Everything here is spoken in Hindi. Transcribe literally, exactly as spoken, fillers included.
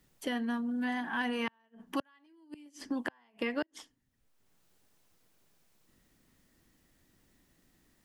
जन्म में, अरे यार पुरानी मूवीज का है क्या कुछ?